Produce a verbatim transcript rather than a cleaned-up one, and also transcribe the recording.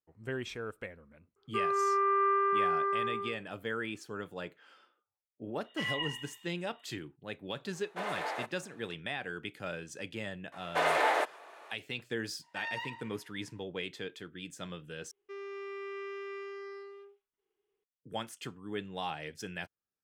Very Sheriff Bannerman. Yes. Yeah. And again, a very sort of like, what the hell is this thing up to? Like, what does it want? It doesn't really matter because, again, uh, I think there's, I think the most reasonable way to, to read some of this wants to ruin lives, and that's